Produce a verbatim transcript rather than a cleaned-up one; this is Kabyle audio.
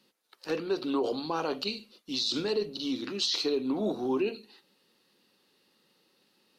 Armad n uɣemmar-agi yezmer ad d-yeglu s kra n wuguren.